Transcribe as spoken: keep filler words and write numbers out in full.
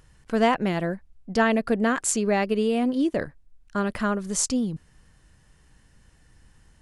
For that matter, Dinah could not see Raggedy Ann either, on account of the steam.